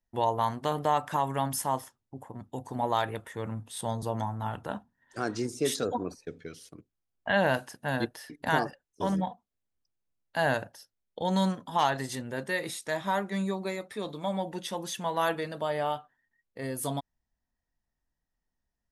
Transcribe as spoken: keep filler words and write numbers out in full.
bu alanda. Daha kavramsal okum- okumalar yapıyorum son zamanlarda. Ha, cinsiyet İşte o- çalışması yapıyorsun. evet, evet. Yani Lisans tezi. onu evet. Onun haricinde de işte her gün yoga yapıyordum ama bu çalışmalar beni bayağı e, zaman